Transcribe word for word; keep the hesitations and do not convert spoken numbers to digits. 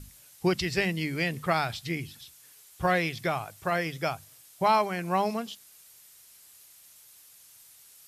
which is in you in Christ Jesus. Praise God. Praise God. While we're in Romans,